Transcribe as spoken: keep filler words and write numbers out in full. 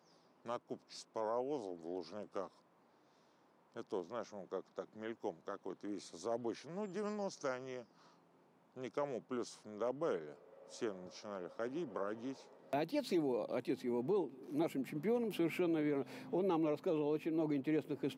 на купче с паровозом в Лужниках. Это, знаешь, он как так мельком какой-то весь озабочен. Ну, девяностые они никому плюсов не добавили. Все начинали ходить, бродить. Отец его, отец его был нашим чемпионом, совершенно верно. Он нам рассказывал очень много интересных историй.